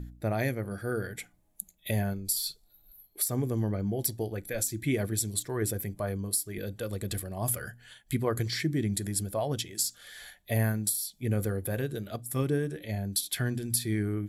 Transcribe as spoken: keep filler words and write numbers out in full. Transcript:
that I have ever heard. And some of them are by multiple, like the S C P, every single story is, I think, by mostly a, like a different author. People are contributing to these mythologies. And, you know, they're vetted and upvoted and turned into